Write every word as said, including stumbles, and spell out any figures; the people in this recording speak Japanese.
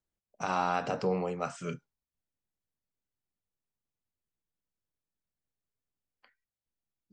ああ、だと思います。